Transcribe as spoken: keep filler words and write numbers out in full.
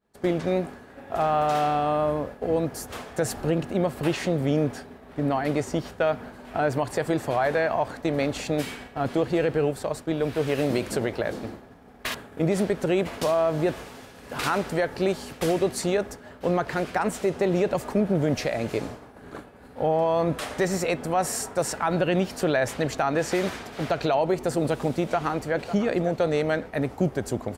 bilden äh, und das bringt immer frischen Wind, die neuen Gesichter. Äh, es macht sehr viel Freude, auch die Menschen äh, durch ihre Berufsausbildung, durch ihren Weg zu begleiten. In diesem Betrieb äh, wird handwerklich produziert und man kann ganz detailliert auf Kundenwünsche eingehen. Und das ist etwas, das andere nicht zu leisten imstande sind. Und da glaube ich, dass unser Konditorhandwerk hier im Unternehmen eine gute Zukunft hat.